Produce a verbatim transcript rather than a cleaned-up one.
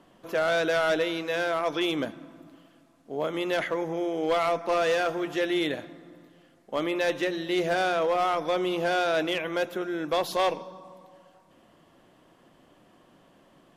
تعالى علينا عظيمة، ومنحه وعطاياه جليلة، ومن أجلها وأعظمها نعمة البصر،